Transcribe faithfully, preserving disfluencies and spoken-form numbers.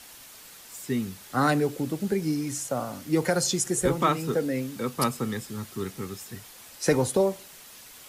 Sim. Ai, meu cu, tô com preguiça. E eu quero assistir Esqueceram eu de passo, Mim também. Eu passo a minha assinatura pra você. Você gostou?